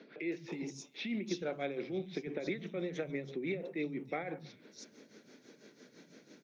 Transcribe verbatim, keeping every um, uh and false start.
esse time que trabalha junto, Secretaria de Planejamento, I A T, o IPARDES,